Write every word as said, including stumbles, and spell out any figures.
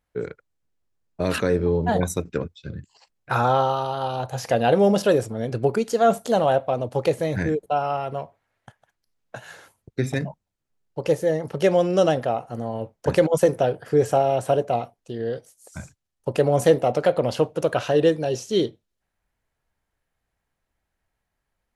アーカイブを見はい。漁ってましたね。ああ、確かに、あれも面白いですもんね。で僕一番好きなのは、やっぱあの、ポケセンはい。風ーの、ポケセン。あのポケセン、ポケモンのなんか、あの、ポはい。ケモンセンター封鎖されたっていう、はい。ポケモンセンターとか、このショップとか入れないし、